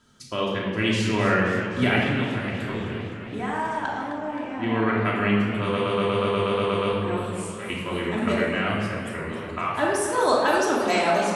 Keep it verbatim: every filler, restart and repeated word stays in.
Spoke, I'm pretty sure yeah, I didn't know if I had COVID. Yeah, oh You were yeah. recovering from COVID. I was Pretty fully I'm recovered good. now, except for a little I cough. was still I was okay, I was